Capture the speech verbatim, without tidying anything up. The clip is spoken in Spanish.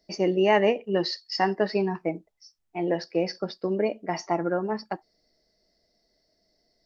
es el día de los santos inocentes, en los que es costumbre gastar bromas a